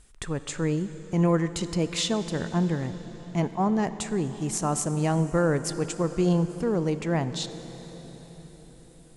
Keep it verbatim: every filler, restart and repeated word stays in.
to a tree in order to take shelter under it, and on that tree he saw some young birds which were being thoroughly drenched.